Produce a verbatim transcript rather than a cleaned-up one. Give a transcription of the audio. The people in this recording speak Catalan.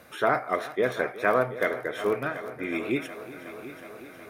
expulsar els que assetjaven Carcassona, dirigits